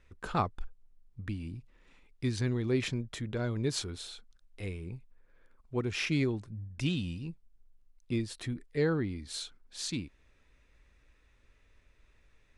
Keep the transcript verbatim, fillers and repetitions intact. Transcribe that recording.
The cup, B, is in relation to Dionysus, A, what a shield, D, is to Ares, C.